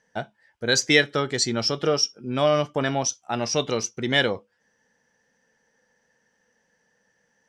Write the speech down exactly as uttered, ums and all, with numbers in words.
¿eh? Pero es cierto que si nosotros no nos ponemos a nosotros primero